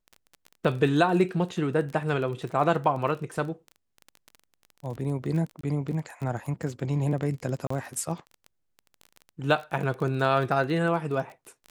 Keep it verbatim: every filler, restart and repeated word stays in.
طب بالله عليك ماتش الوداد ده احنا لو مش هنتعادل اربع مرات نكسبه. هو بيني وبينك بيني وبينك احنا رايحين كسبانين هنا باين تلاتة واحد صح؟ لا احنا كنا متعادلين هنا واحد واحد.